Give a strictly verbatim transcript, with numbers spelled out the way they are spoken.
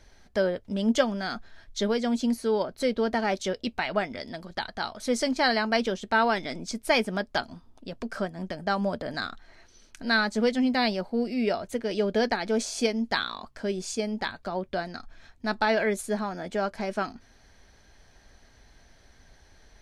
的民众呢，指挥中心说最多大概只有一百万人能够打到，所以剩下的两百九十八万人，你是再怎么等也不可能等到莫德纳。那指挥中心当然也呼吁哦，这个有得打就先打哦，可以先打高端哦。那八月二十四号呢就要开放